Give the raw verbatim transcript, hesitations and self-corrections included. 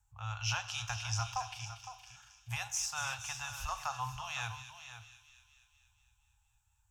rzeki i takiej zatoki. Więc kiedy flota ląduje